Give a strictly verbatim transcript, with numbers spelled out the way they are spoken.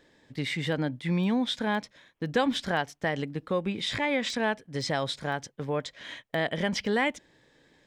De Suzanne Dumillonstraat, de Damstraat, tijdelijk de Kobi Scheierstraat, de Zijlstraat wordt uh, Renske Leijt.